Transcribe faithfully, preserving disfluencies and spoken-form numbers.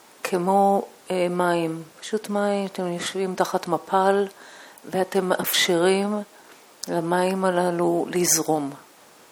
כמו אה, מים, פשוט מים, אתם יושבים תחת מפל ואתם מאפשרים למים הללו לזרום.